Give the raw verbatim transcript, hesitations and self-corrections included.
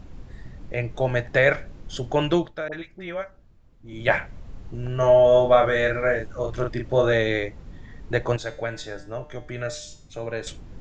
en cometer su conducta delictiva y ya, no va a haber eh, otro tipo de, de consecuencias, ¿no? ¿Qué opinas sobre eso?